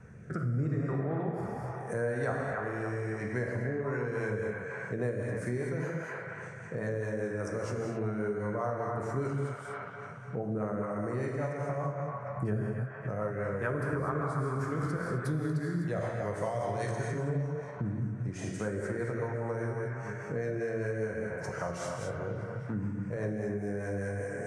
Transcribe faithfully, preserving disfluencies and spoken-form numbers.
Midden in de oorlog? Uh, ja, uh, ik ben geboren uh, in negentien veertig. En uh, dat was om, uh, we waren op de vlucht om naar, naar Amerika te gaan. Ja, ja. Naar, uh, ja, want uw ouders wilden vluchten en toen werd u? Ja, mijn vader leefde toen nog. Mm-hmm. Die is in tweeënveertig overleden. En uh, gast. Uh, mm-hmm. En uh,